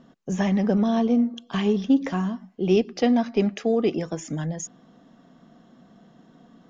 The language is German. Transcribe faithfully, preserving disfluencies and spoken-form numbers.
Seine Gemahlin Ailika lebte nach dem Tode ihres Mannes.